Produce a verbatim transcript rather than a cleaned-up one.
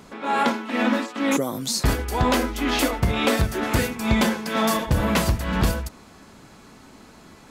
Drums. Won't you show me everything you know?